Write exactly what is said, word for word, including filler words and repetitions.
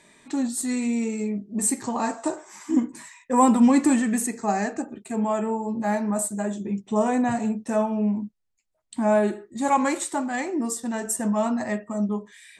De bicicleta. Eu ando muito de bicicleta, porque eu moro, né, numa cidade bem plana, então, ah, geralmente também nos finais de semana é quando